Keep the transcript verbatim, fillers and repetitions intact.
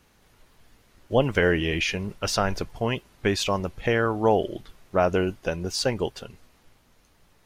One variation assigns a point based on the pair rolled, rather than the singleton.